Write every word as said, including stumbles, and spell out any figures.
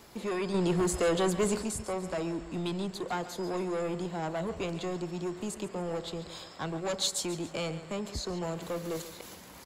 If you're already in the hostel, just basically stuff that you, you may need to add to what you already have. I hope you enjoyed the video. Please keep on watching and watch till the end. Thank you so much. God bless.